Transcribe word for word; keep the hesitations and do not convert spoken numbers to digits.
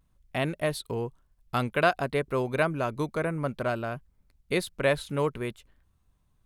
N S O ਅੰਕੜਾ ਅਤੇ programme ਲਾਗੂਕਰਨ ਮੰਤਰਾਲਾ ਇਸ ਪ੍ਰੈਸ ਨੋਟ ਵਿੱਚ